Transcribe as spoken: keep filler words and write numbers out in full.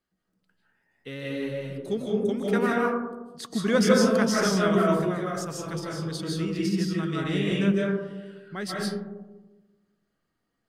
É, como, como que ela descobriu essa vocação? Ela falou que ela, essa vocação começou desde cedo na merenda, mas